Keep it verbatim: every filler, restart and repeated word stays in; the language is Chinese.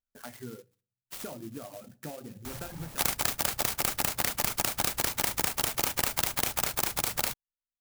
还是效率比较高一点。如果单纯想